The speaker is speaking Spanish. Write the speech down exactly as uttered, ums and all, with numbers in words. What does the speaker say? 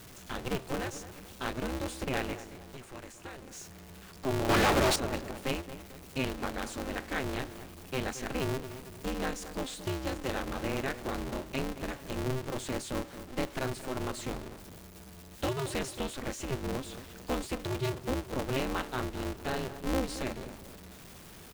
agrícolas, agroindustriales y forestales, como la broza del café, el bagazo de la caña, el aserrín y las costillas de la madera cuando entra en un proceso de transformación. Todos estos residuos constituyen un problema ambiental muy serio.